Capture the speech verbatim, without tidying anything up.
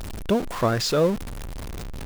Don't cry so.